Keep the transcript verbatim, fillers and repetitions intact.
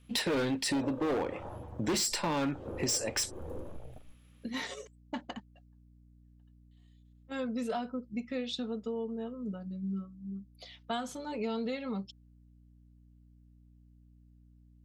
turned to the boy. This time, his ex... Biz aklı bir karış havada olmayalım da önemli olmuyor. Ben sana gönderirim o